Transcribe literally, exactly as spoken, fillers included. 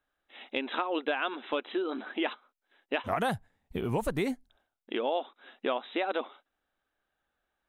En travl dame for tiden, ja. ja. Nå da, hvorfor det? Jo, jo, ser du.